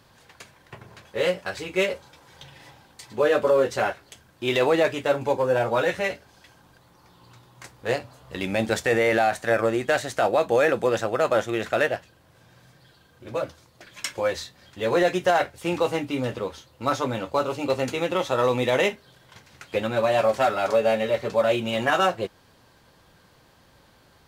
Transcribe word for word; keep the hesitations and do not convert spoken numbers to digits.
¿Eh? Así que voy a aprovechar y le voy a quitar un poco de largo al eje. ¿Eh? El invento este de las tres rueditas está guapo, ¿eh? Lo puedo asegurar, para subir escaleras. Y bueno, pues le voy a quitar cinco centímetros, más o menos, cuatro o cinco centímetros, ahora lo miraré, que no me vaya a rozar la rueda en el eje por ahí ni en nada. Que...